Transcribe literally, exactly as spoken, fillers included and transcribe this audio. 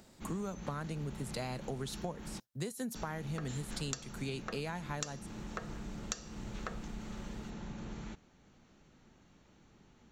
grew up bonding with his dad over sports. This inspired him and his team to create A I Highlights.